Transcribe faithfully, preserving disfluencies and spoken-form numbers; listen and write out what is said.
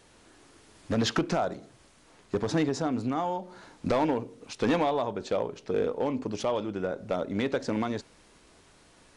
Da ne škrtari. Jer poslanik je sam znao da ono što njemu Allah obećao, što je on podučavao ljude da, da imetak se manje